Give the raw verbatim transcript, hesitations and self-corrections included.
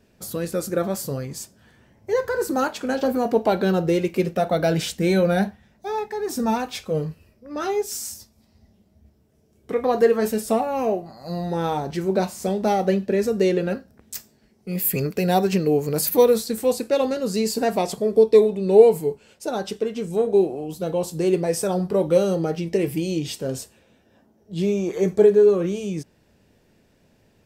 das gravações. Ele é carismático, né? Já vi uma propaganda dele que ele tá com a Galisteu, né? É carismático, mas o programa dele vai ser só uma divulgação da, da empresa dele, né? Enfim, não tem nada de novo, né? Se, for, se fosse pelo menos isso, né, Vasco? Com um conteúdo novo, sei lá, tipo, ele divulga os negócios dele, mas, sei lá, um programa de entrevistas, de empreendedorismo.